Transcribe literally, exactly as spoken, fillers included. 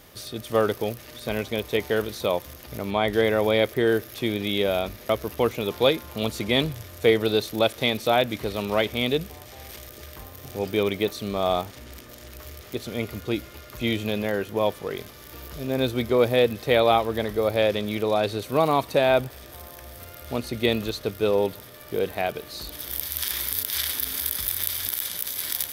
It's vertical. Center's going to take care of itself. Going to migrate our way up here to the uh, upper portion of the plate. Once again, favor this left-hand side because I'm right-handed. We'll be able to get some uh, get some incomplete fusion in there as well for you. And then as we go ahead and tail out, we're going to go ahead and utilize this runoff tab. Once again, just to build good habits.